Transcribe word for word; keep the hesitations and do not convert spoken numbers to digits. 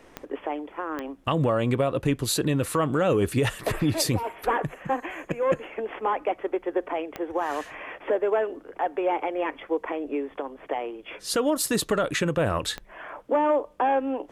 at the same time. I'm worrying about the people sitting in the front row if you're using... Yes, that's, uh, the audience might get a bit of the paint as well, so there won't uh, be any actual paint used on stage. So what's this production about? Well, um,